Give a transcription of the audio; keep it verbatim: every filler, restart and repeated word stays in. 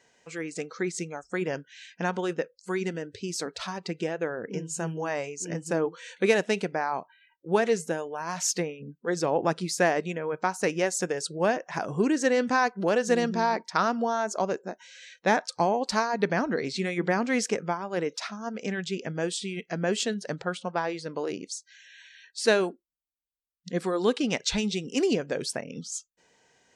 boundaries, increasing our freedom. And I believe that freedom and peace are tied together in mm-hmm. some ways. Mm-hmm. And so we got to think about, what is the lasting result? Like you said, you know, if I say yes to this, what, how, who does it impact? What does it mm-hmm. impact? Time wise, all that, that, that's all tied to boundaries. You know, your boundaries get violated: time, energy, emotion, emotions, and personal values and beliefs. So if we're looking at changing any of those things,